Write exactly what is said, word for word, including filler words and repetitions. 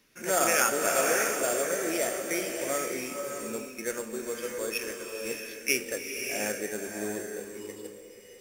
না ইয়ে একটাই ওনার এই নিরানব্বই বছর বয়সের একটা স্কেচ আছে যেটা